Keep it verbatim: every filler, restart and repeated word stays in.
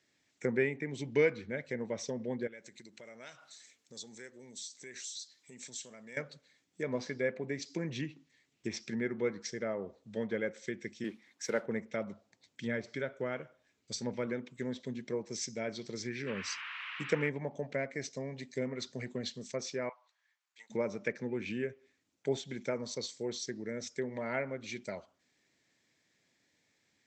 Também temos o B U D, né, que é a inovação bonde elétrica aqui do Paraná. Nós vamos ver alguns trechos em funcionamento e a nossa ideia é poder expandir esse primeiro B U D, que será o bonde elétrico feito aqui, que será conectado Pinhais e Piraquara. Nós estamos avaliando por que não expandir para outras cidades, outras regiões. E também vamos acompanhar a questão de câmeras com reconhecimento facial, vinculadas à tecnologia, possibilitar nossas forças de segurança ter uma arma digital.